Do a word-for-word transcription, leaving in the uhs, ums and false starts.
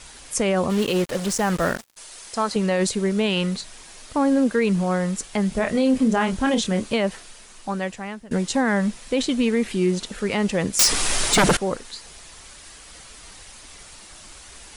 sail on the eighth of December, taunting those who remained, calling them greenhorns, and threatening condign punishment if, on their triumphant return, they should be refused free entrance to the fort.